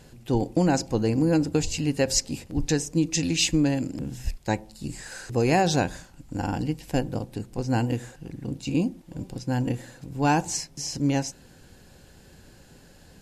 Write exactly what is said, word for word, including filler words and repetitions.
Tu u nas, podejmując gości litewskich, uczestniczyliśmy w takich wojażach na Litwę do tych poznanych ludzi, poznanych władz z miast.